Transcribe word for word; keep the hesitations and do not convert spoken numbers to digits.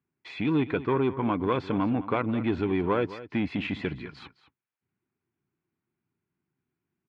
силой которой помогла самому Карнеги завоевать тысячи сердец.